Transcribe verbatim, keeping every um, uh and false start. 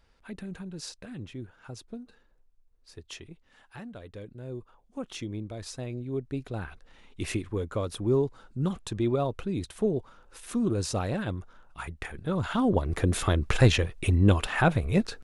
"I don't understand you, husband," said she, "and I don't know what you mean by saying you would be glad, if it were God's will not to be well pleased, for, fool as I am, I don't know how one can find pleasure in not having it."